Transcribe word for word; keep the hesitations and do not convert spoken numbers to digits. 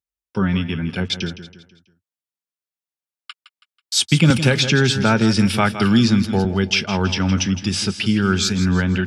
for any given texture. Speaking of textures, that is in fact the reason for which our geometry disappears in rendered